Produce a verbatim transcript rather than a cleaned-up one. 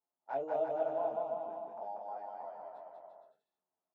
I love them all with all my heart.